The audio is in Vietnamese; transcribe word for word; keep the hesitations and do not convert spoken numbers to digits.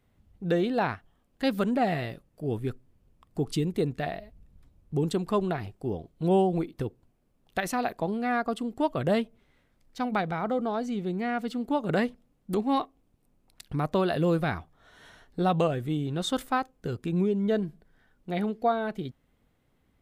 đấy là cái vấn đề của việc cuộc chiến tiền tệ bốn chấm không này của Ngô Ngụy Thục. Tại sao lại có Nga, có Trung Quốc ở đây? Trong bài báo đâu nói gì về Nga với Trung Quốc ở đây, đúng không? Mà tôi lại lôi vào là bởi vì nó xuất phát từ cái nguyên nhân. Ngày hôm qua thì